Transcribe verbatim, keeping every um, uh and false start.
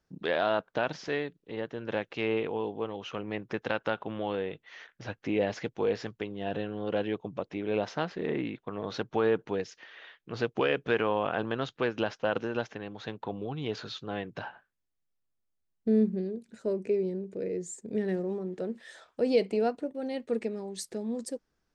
eh, adaptarse, ella tendrá que, o bueno, usualmente trata como de las actividades que puede desempeñar en un horario compatible las hace y cuando no se puede, pues no se puede, pero al menos pues las tardes las tenemos en común y eso es una ventaja. Ujú, jo, qué bien, pues me alegro un montón. Oye, te iba a proponer, porque me gustó mucho